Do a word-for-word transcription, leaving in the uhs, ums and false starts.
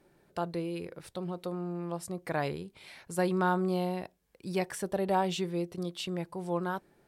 tady v tomhletom vlastně kraji. Zajímá mě, jak se tady dá živit něčím jako volná